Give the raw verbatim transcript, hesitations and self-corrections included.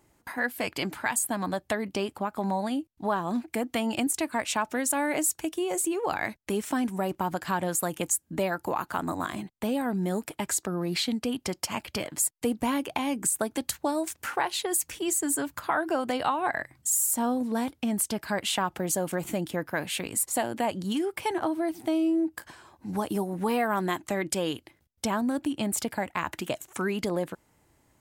Perfect. Impress them on the third date guacamole? Well, good thing Instacart shoppers are as picky as you are. They find ripe avocados like it's their guac on the line. They are milk expiration date detectives. They bag eggs like the twelve precious pieces of cargo they are. So let Instacart shoppers overthink your groceries so that you can overthink what you'll wear on that third date. Download the Instacart app to get free delivery.